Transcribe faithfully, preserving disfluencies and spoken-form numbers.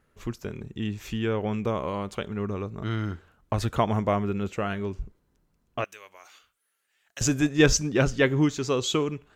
fuldstændig i fire runder og tre minutter eller sådan noget. Mm. Og så kommer han bare med den der triangle. Og det var bare... Altså, det, jeg, sådan, jeg, jeg kan huske, jeg sad og så den,